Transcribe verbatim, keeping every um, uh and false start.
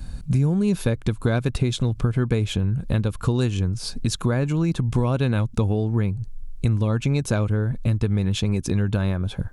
The only effect of gravitational perturbation and of collisions is gradually to broaden out the whole ring, enlarging its outer and diminishing its inner diameter.